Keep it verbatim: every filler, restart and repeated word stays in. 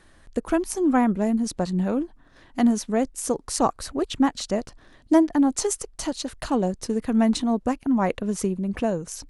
The crimson rambler in his buttonhole, and his red silk socks, which matched it, lent an artistic touch of colour to the conventional black and white of his evening clothes.